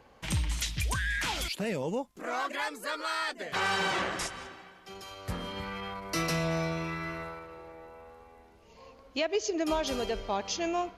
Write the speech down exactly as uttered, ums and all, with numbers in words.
Šta je ovo? Program za mlade! Ja mislim da možemo da počnemo.